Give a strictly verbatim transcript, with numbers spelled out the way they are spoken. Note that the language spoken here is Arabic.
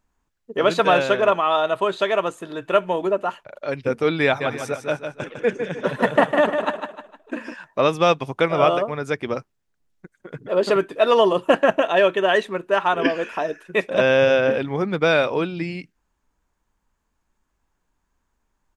يا طب باشا انت مع الشجره، مع انا فوق الشجره بس التراب موجوده تحت. انت هتقول لي يا احمد السقا؟ خلاص بقى، بفكرني ابعت لك اه منى زكي بقى. يا باشا بت... لا لا لا ايوه كده عيش مرتاح انا بقى بقيت حياتي. آه المهم بقى، قول لي